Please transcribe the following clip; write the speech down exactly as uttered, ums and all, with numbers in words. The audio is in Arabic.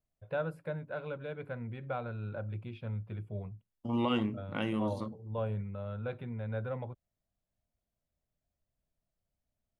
لعبتها، بس كانت اغلب لعبي كان بيبقى على الابليكيشن التليفون. اونلاين، اه ايوه آه، بالظبط. اونلاين، آه، لكن نادرا ما كنت